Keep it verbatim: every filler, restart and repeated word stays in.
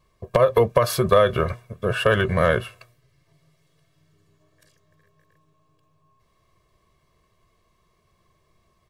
Opa opacidade, ó. Vou deixar ele mais.